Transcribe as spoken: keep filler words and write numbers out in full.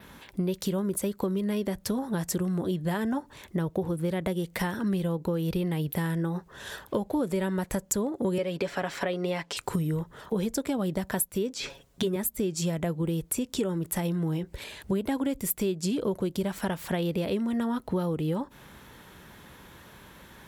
nĩ kilomita ikũmi na ithatũ gaturumo ithano na ũkũhũthĩra ndagĩka mĩrongo ĩrĩ na ithano. Ũkũhũthĩra matatũ ũgereire barabara-inĩ ya Kikuyu ũhĩtũke Waithaka stage nginya stage ya Dagoretti kilomita ĩmwe. Gwĩ Dagoretti stage ũkũingĩra barabara ĩrĩa ĩmwe na waku wa ũrĩo